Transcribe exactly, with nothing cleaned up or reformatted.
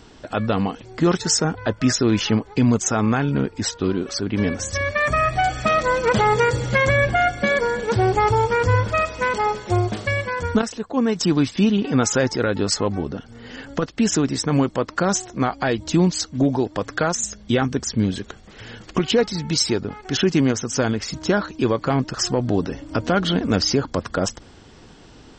Адама Кёртиса, описывающим эмоциональную историю современности. Нас легко найти в эфире и на сайте Радио Свобода. Подписывайтесь на мой подкаст на iTunes, Google Podcasts, Яндекс.Мьюзик. Включайтесь в беседу, пишите мне в социальных сетях и в аккаунтах Свободы, а также на всех подкастах.